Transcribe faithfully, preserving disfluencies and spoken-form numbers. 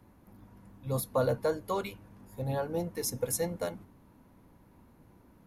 Los palatal tori generalmente se presentan